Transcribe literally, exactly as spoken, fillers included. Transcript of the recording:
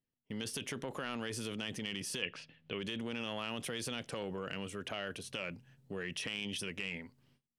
He missed the Triple Crown races of nineteen eighty-six, though he did win an allowance race in October and was retired to stud, where he changed the game.